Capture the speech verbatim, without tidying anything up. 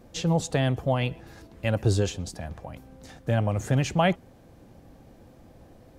standpoint and a position standpoint. Then I'm going to finish my